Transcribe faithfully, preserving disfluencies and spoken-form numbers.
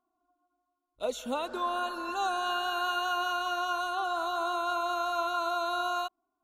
أشهد أن لا